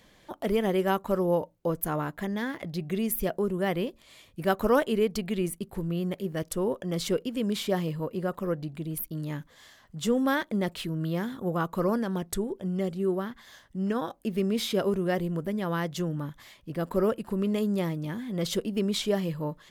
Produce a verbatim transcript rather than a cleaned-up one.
Rĩera rĩgakorwo o ta wakana, degrees cia ũrugarĩ igakorwo irĩ degrees ikũmi na ithatũ, nacio ithimi cia heho igakorwo degrees inya. Juma na kiumia gũgakorwo na matu na riũa, no ithimi cia ũrugarĩ mũthenya wa Juma igakorwo ikũmi na inyanya, nacio ithimi cia heho